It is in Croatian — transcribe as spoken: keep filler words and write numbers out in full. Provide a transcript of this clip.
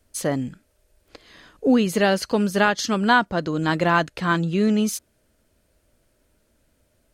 U izraelskom zračnom napadu na grad Khan Yunis